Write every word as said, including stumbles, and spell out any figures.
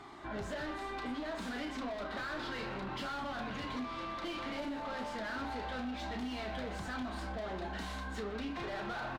Sad ja sam recimo tražila i proučavala, međutim te kreme koje se nanose to ništa nije, to je samo spoljno. Celulit treba